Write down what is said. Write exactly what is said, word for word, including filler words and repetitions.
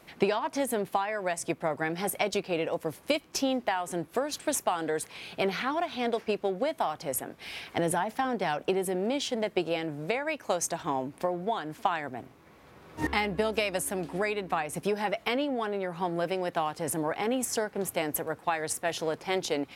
The Autism Fire Rescue Program has educated over fifteen thousand first responders in how to handle people with autism. And as I found out, it is a mission that began very close to home for one fireman. And Bill gave us some great advice. If you have anyone in your home living with autism or any circumstance that requires special attention,